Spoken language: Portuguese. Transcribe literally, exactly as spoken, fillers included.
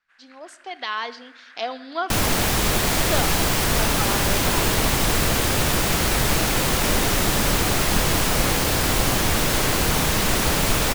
De hospedagem é uma